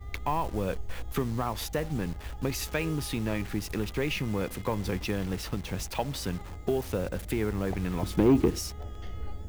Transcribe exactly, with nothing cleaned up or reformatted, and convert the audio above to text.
artwork from Ralph Steadman, most famously known for his illustration work for gonzo journalist Hunter S. Thompson, author of Fear and Loathing in Las Vegas.